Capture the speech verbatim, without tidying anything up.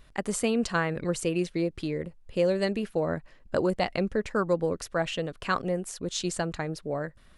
At the same time, Mercedes reappeared, paler than before, but with that imperturbable expression of countenance which she sometimes wore.